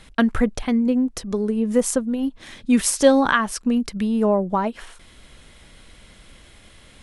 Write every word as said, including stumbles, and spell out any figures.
and pretending to believe this of me, you still ask me to be your wife?